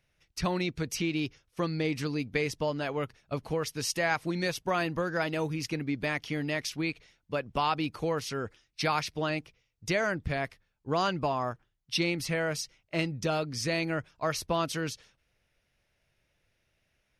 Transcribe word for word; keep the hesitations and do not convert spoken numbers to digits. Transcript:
Tony Petitti from Major League Baseball Network. Of course, the staff. We miss Brian Berger. I know he's going to be back here next week. But Bobby Corser, Josh Blank, Darren Peck, Ron Barr, James Harris, and Doug Zanger, our sponsors.